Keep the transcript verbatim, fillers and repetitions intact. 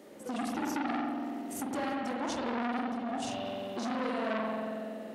C'est juste au-dessus. C'était un dimanche, le dimanche. J'ai